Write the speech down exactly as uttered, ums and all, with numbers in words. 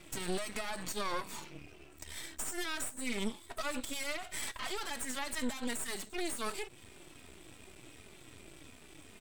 a legal job. Seriously, okay? Are you that is writing that message? Please, oh,